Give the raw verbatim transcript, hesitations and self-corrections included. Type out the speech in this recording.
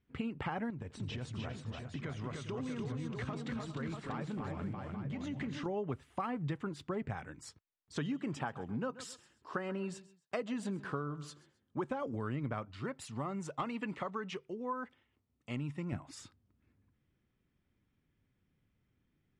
Paint pattern that's just right. Because Rust-Oleum's new Custom Spray five in one gives you control with five different spray patterns. So you can tackle nooks, crannies, edges, and curves without worrying about drips, runs, uneven coverage, or anything else.